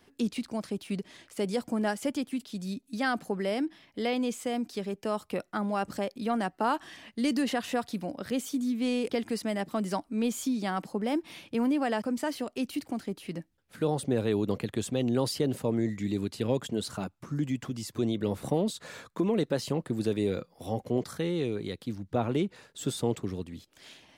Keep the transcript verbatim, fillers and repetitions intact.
étude contre étude. C'est-à-dire qu'on a cette étude qui dit il y a un problème, l'A N S M qui rétorque un mois après il n'y en a pas, les deux chercheurs qui vont récidiver quelques semaines après en disant mais si, il y a un problème, et on est voilà comme ça sur étude contre étude. Florence Méréau, dans quelques semaines, l'ancienne formule du Levothyrox ne sera plus du tout disponible en France. Comment les patients que vous avez rencontrés et à qui vous parlez se sentent aujourd'hui ?